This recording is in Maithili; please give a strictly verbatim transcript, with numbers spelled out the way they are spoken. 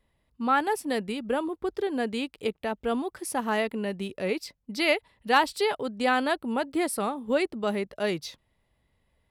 मानस नदी ब्रह्मपुत्र नदीक एकटा प्रमुख सहायक नदी अछि जे राष्ट्रीय उद्यानक मध्यसँ होइत बहैत अछि।